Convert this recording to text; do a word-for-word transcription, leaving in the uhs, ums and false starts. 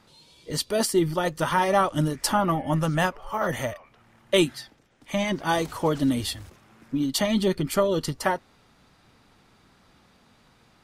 especially if you like to hide out in the tunnel on the map Hard Hat. eight. Hand-eye coordination. When you change your controller to tap